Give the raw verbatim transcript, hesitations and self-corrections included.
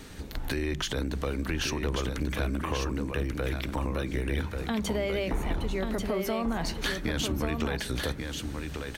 They extend the boundaries, so developing the kind of corn right by Gibbon Bag area. And today they accepted your proposal on that? Yes, I'm very delighted at that. Yes, I'm very delighted.